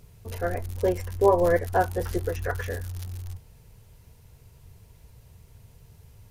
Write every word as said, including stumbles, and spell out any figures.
turret placed forward of the superstructure.